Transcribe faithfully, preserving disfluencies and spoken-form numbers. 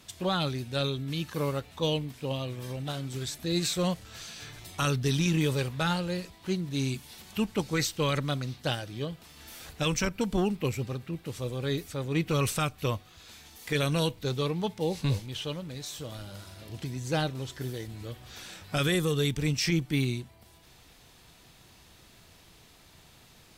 dal micro racconto al romanzo esteso al delirio verbale, quindi tutto questo armamentario a un certo punto, soprattutto favore, favorito dal fatto che la notte dormo poco, mm. mi sono messo a utilizzarlo scrivendo. Avevo dei principi